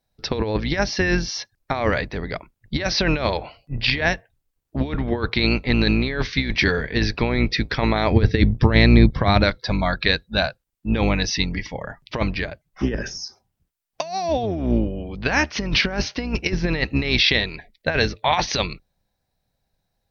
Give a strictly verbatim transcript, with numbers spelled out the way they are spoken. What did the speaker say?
Total of yeses. All right, there we go. Yes or no? Jet Woodworking in the near future is going to come out with a brand new product to market that no one has seen before from Jet. Yes. Oh, that's interesting, isn't it, Nation? That is awesome.